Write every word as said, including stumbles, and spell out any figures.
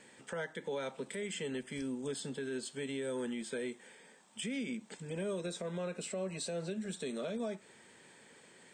Practical application, if you listen to this video and you say, gee, you know, this harmonic astrology sounds interesting, I like